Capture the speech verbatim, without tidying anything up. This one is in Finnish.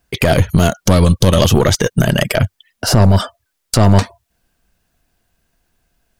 käy. Mä toivon todella suuresti, että näin ei käy. Sama, sama.